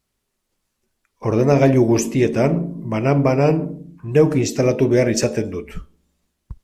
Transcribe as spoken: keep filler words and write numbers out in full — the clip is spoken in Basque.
Ordenagailu guztietan, banan-banan, neuk instalatu behar izaten dut.